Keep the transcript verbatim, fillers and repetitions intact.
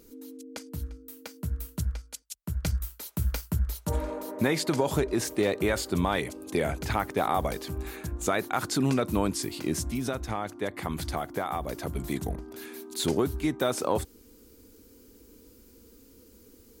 Nächste Woche ist der erste Mai, der Tag der Arbeit. Seit achtzehnhundertneunzig ist dieser Tag der Kampftag der Arbeiterbewegung. Zurück geht das auf